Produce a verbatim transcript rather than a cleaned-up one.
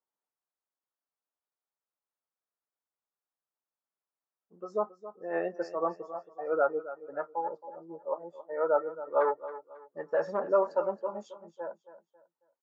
بالضبط، آآ أنت استخدمته صح هيعود عليك بنفعه، واستخدمته وِحِش هيعود عليك بضرره. أنت أساسًا لو استخدمته وِحِش أنت